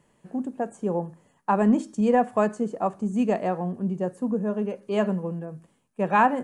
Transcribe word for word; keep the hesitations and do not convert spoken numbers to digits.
gute Platzierung, aber nicht jeder freut sich auf die Siegerehrung und die dazugehörige Ehrenrunde. Gerade